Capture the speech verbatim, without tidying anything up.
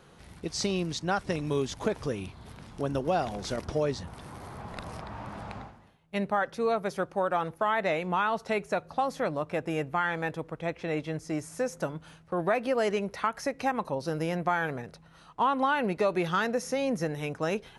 It seems nothing moves quickly when the wells are poisoned. In part two of his report on Friday, Miles takes a closer look at the Environmental Protection Agency's system for regulating toxic chemicals in the environment. Online, we go behind the scenes in Hinckley